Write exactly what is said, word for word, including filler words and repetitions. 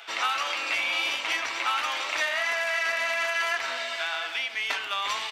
I don't need you, I don't care. Now leave me alone.